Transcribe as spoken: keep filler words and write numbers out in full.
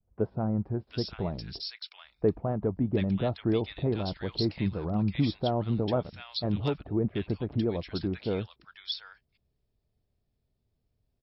The scientists the explained. Scientists explained. They plan to begin they industrial to begin scale industrial applications scale around two thousand eleven and hope to introduce a Tequila producer